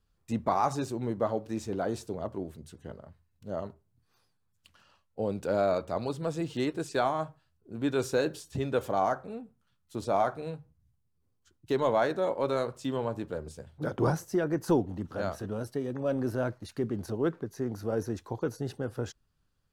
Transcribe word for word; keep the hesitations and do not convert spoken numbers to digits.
die Basis, um überhaupt diese Leistung abrufen zu können. Ja. Und äh, da muss man sich jedes Jahr wieder selbst hinterfragen, zu sagen, gehen wir weiter oder ziehen wir mal die Bremse? Ja, du hast sie ja gezogen, die Bremse. Ja. Du hast ja irgendwann gesagt, ich gebe ihn zurück, beziehungsweise ich koche jetzt nicht mehr.